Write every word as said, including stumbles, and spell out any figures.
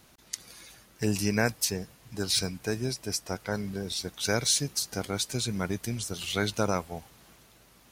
El llinatge dels Centelles destacà en els exèrcits terrestres i marítims dels reis d'Aragó.